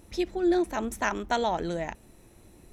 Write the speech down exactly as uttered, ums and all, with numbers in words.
พี่พูดเรื่องซ้ำๆตลอดเลยอะ